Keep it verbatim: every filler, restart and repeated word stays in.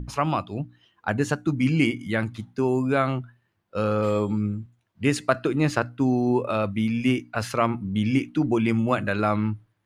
asrama tu ada satu bilik yang kita orang um, dia sepatutnya satu uh, bilik asram bilik tu boleh muat dalam